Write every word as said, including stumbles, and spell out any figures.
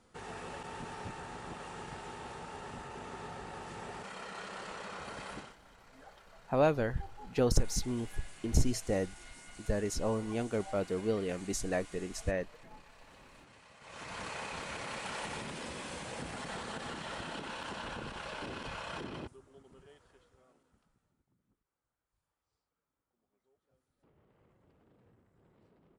However, Joseph Smith insisted that his own younger brother William be selected instead.